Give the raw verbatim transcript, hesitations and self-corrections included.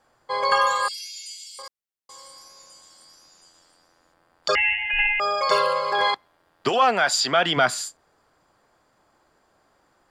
ドアが閉まります。